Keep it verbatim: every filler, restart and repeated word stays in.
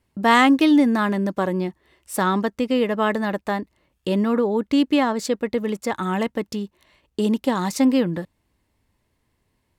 ബാങ്കിൽ നിന്നാണെന്ന് പറഞ്ഞ് സാമ്പത്തിക ഇടപാട് നടത്താൻ എന്നോട് ഒ.ടി.പി. ആവശ്യപ്പെട്ട് വിളിച്ച ആളെപ്പറ്റി എനിക്ക് ആശങ്കയുണ്ട്.